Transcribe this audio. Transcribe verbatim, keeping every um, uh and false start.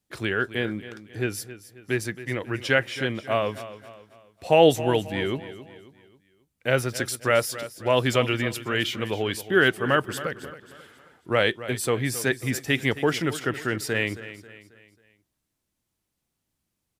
clear in his basic, you know, rejection of Paul's worldview as it's expressed while he's under the inspiration of the Holy Spirit from our perspective, right? And so he's he's taking a portion of Scripture and saying,